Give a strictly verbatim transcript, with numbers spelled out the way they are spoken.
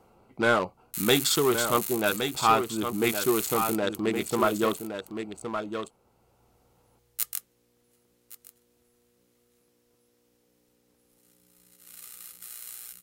Now, make sure it's now, something that's make positive. Sure something make sure it's something that's making somebody sure else that's making somebody else.